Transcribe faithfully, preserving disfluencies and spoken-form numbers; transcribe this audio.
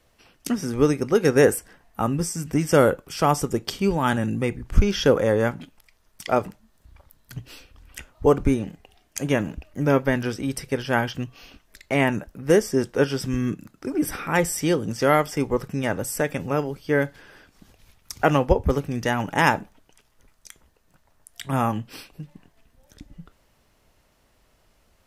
This is really good. Look at this. Um, this is these are shots of the queue line and maybe pre-show area of what would be, again, the Avengers e-ticket attraction. And this is, there's just, look at these high ceilings. Here, obviously, we're looking at a second level here. I don't know what we're looking down at. Um,